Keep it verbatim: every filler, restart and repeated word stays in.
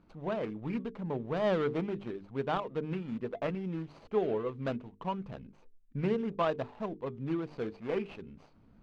way, we become aware of images without the need of any new store of mental contents, merely by the help of new associations.